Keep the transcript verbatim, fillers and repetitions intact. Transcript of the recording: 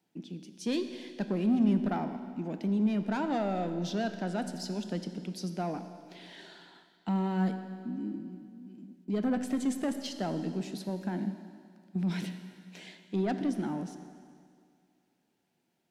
таких детей, такое, я не имею права. Вот, я не имею права уже отказаться от всего, что я типа тут создала. А, я тогда, кстати, из тест читала «Бегущую с волками». Вот. И я призналась.